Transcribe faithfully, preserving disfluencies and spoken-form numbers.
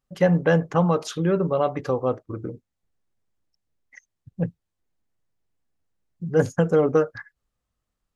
ben tam açılıyordum, bana bir tokat vurdu. Ben zaten orada